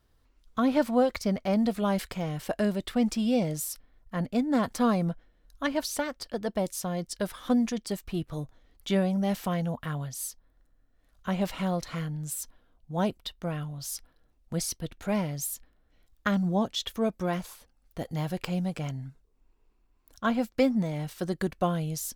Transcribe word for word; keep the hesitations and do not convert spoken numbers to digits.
I have worked in end-of-life care for over twenty years, and in that time I have sat at the bedsides of hundreds of people during their final hours. I have held hands, wiped brows, whispered prayers, and watched for a breath that never came again. I have been there for the goodbyes,